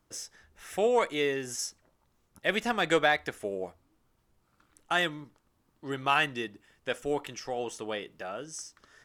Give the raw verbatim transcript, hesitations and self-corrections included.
Four is, every time I go back to four, I am reminded that four controls the way it does.